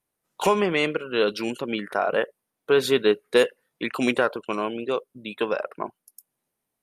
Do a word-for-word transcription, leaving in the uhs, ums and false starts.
Come membro della giunta militare, presiedette il comitato economico di governo.